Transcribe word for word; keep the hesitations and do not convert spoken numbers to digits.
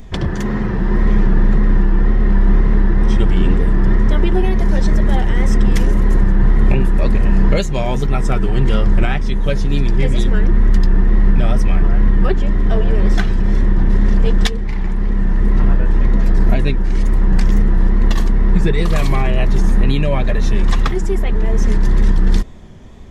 She'll be eating good. Don't be looking at the questions I'm about to ask you. Um, okay. First of all, I was looking outside the window, and I actually question even hear me. Is this mine? No, that's mine. What'd you? Oh, you is. Thank you. I think he said, "Is that mine?" I just, and you know I gotta shake. This tastes like medicine.